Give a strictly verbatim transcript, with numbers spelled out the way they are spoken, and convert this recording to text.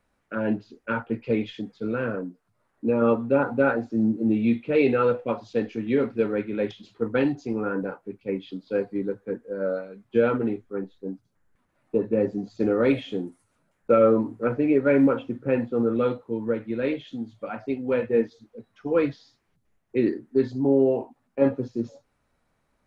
and application to land. Now, that, that is in, in the U K. In other parts of Central Europe, there are regulations preventing land application. So if you look at uh, Germany, for instance, that there's incineration. So I think it very much depends on the local regulations, but I think where there's a choice, it, there's more emphasis